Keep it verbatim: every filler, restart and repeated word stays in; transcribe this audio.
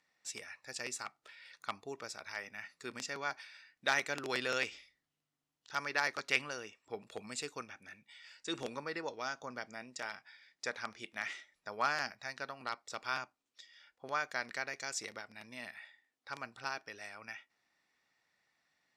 เสียถ้าใช้ศัพท์คำพูดภาษาไทยนะคือไม่ใช่ว่าได้ก็รวยเลยถ้าไม่ได้ก็เจ๊งเลยผมผมไม่ใช่คนแบบนั้นซึ่งผมก็ไม่ได้บอกว่าคนแบบนั้นจะจะทำผิดนะแต่ว่าท่านก็ต้องรับสภาพเพราะว่าการกล้าได้กล้าเสียแบบนั้นเนี่ยถ้ามันพลาดไปแล้วนะ